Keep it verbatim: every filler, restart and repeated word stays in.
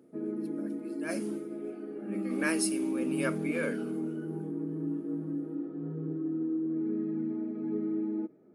This practice die. Recognize him when he appeared.